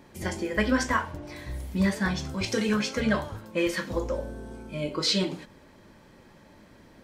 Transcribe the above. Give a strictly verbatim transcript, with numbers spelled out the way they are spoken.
させていただきました。皆さんお一人お一人のサポート、ご支援